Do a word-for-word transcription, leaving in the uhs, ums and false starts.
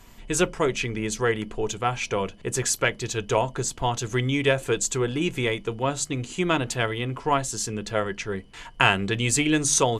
is approaching the Israeli port of Ashdod. It's expected to dock as part of renewed efforts to alleviate the worsening humanitarian crisis in the territory. And a New Zealand soldier